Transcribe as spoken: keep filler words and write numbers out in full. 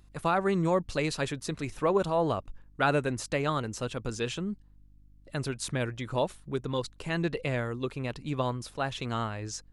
If I were in your place, I should simply throw it all up, rather than stay on in such a position," answered Smerdukov with the most candid air, looking at Ivan's flashing eyes.